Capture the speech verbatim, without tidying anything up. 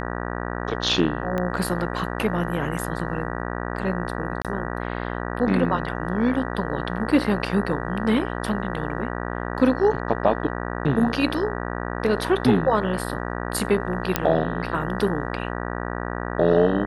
그치. 어, 그래서 난 밖에 많이 안 있어서 그랬, 그랬는지 모르겠지만 모기를 많이 음. 안 물렸던 것 같아. 모기에 대한 기억이 없네? 작년 여름에. 그리고 아, 나도. 음. 모기도 내가 철통 음. 보안을 했어. 집에 모기를 어. 모기가 안 들어오게. 어.